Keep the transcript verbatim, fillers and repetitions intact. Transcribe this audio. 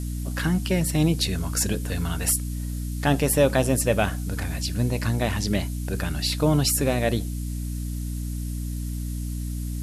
関係性に注目するというものです。関係性を改善すれば、部下が自分で考え始め、部下の思考の質が上がり、